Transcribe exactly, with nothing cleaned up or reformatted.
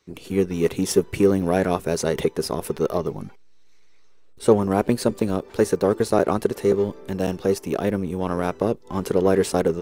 You can hear the adhesive peeling right off as I take this off of the other one. So when wrapping something up, place the darker side onto the table and then place the item you want to wrap up onto the lighter side of the